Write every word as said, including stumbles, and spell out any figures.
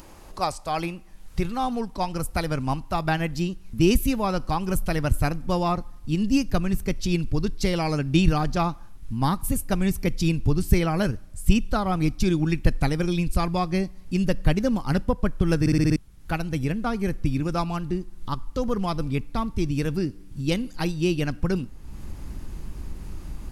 க ஸ்டாலின், திரிணாமுல் காங்கிரஸ் தலைவர் மம்தா பானர்ஜி, தேசியவாத காங்கிரஸ் தலைவர் சரத்பவார், இந்திய கம்யூனிஸ்ட் கட்சியின் பொதுச் செயலாளர் டி ராஜா, மார்க்சிஸ்ட் கம்யூனிஸ்ட் கட்சியின் பொதுச் செயலாளர் சீதாராம் யெச்சூரி உள்ளிட்ட தலைவர்களின் சார்பாக இந்த கடிதம் அனுப்பப்பட்டுள்ளது. கடந்த இரண்டாயிரத்தி இருபதாம் ஆண்டு அக்டோபர் மாதம் எட்டாம் தேதி இரவு என் ஐ ஏ எனப்படும்